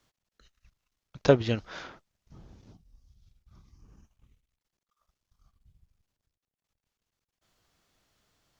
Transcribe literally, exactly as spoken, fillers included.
Tabii canım.